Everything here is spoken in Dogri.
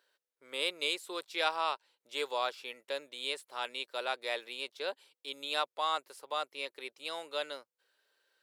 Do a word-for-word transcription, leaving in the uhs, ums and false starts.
में नेईं सोचेआ हा जे वाशिंगटन दियें स्थानी कला गैलरियें च इन्नियां भांत-सभांतियां कृतियां होङन।